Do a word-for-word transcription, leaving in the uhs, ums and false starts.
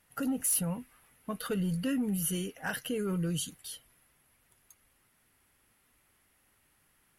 Connexion entre les deux musées archéologiques.